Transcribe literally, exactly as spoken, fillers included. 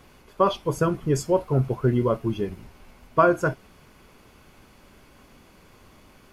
"Twarz posępnie słodką pochyliła ku ziemi, w palcach